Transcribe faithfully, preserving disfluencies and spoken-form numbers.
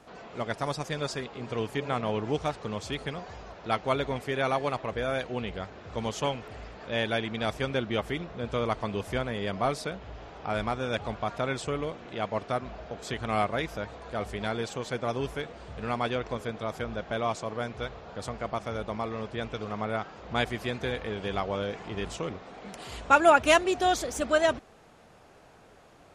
Lo que estamos haciendo es introducir nanoburbujas con oxígeno, la cual le confiere al agua unas propiedades únicas, como son eh, la eliminación del biofilm dentro de las conducciones y embalses, además de descompactar el suelo y aportar oxígeno a las raíces, que al final eso se traduce en una mayor concentración de pelos absorbentes que son capaces de tomar los nutrientes de una manera más eficiente del agua de, y del suelo. Pablo, ¿a qué ámbitos se puede aplicar